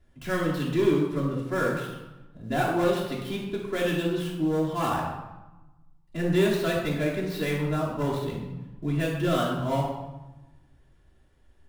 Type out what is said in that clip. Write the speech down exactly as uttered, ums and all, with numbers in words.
determined to do from the first, and that was to keep the credit of the school high. And this, I think I can say without boasting, we have done all